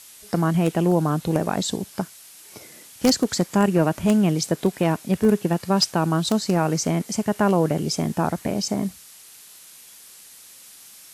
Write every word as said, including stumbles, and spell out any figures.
auttamaan heitä luomaan tulevaisuutta. Keskukset tarjoavat hengellistä tukea ja pyrkivät vastaamaan sosiaaliseen sekä taloudelliseen tarpeeseen.